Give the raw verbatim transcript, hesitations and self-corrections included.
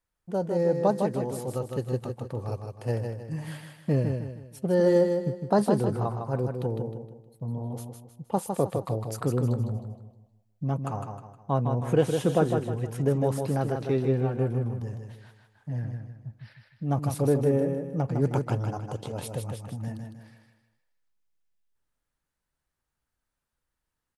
田でバジルを育ててたことがあって、ええ、それ、バジルがあると、その、パスタとかを作るのも、なんか、あの、フレッシュバジルをいつでも好きなだけ入れられるので、ええ、なんかそれで、なんか豊かになった気がしてましたね。